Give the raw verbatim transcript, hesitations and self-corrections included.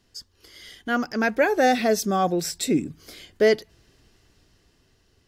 Now, my brother has marbles too, but